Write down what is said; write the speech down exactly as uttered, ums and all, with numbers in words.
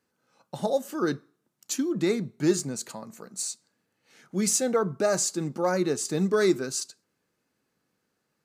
all for a two-day business conference. We send our best and brightest and bravest